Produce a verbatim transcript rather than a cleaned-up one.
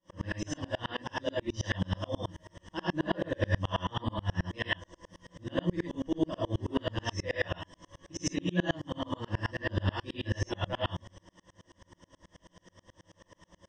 Mengenai keadaan lagi saya naon, ada dari pemahamannya. Nabi kumpul keunggulan nasi Rea, istilah pemahaman lelaki nasi Abraham.